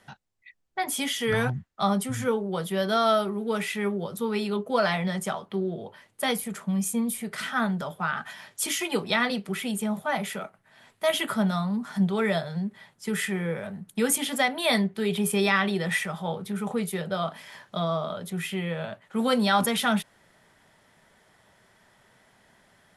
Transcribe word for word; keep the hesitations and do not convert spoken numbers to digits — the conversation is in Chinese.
但其实，然后呃，就嗯是我觉得，如果是我作为一个过来人的角度再去重新去看的话，其实有压力不是一件坏事儿。但是可能很多人就是，尤其是在面对这些压力的时候，就是会觉得，呃，就是如果你要在上